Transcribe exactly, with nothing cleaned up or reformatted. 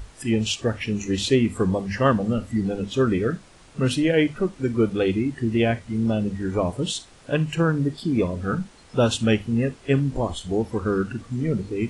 the instructions received from Moncharmin a few minutes earlier, Mercier took the good lady to the acting manager's office and turned the key on her, thus making it impossible for her to communicate